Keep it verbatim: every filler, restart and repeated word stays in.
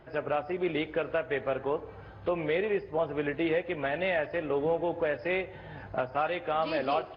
चपरासी भी लीक करता है पेपर को, तो मेरी रिस्पॉन्सिबिलिटी है कि मैंने ऐसे लोगों को कैसे सारे काम अलॉट